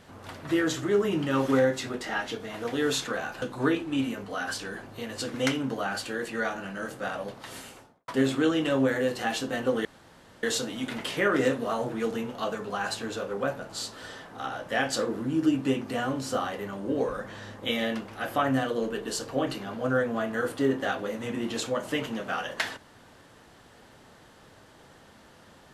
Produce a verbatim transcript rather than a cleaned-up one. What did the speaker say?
There's really nowhere to attach a bandolier strap. A great medium blaster, and it's a main blaster if you're out in a Nerf battle. There's really nowhere to attach the bandolier so that you can carry it while wielding other blasters, other weapons. Uh, that's a really big downside in a war, and I find that a little bit disappointing. I'm wondering why Nerf did it that way. Maybe they just weren't thinking about it.